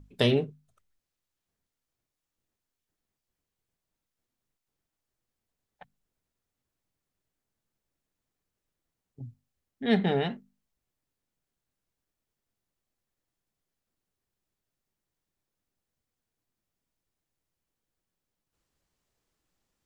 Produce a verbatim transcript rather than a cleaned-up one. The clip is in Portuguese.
Tem. Uhum.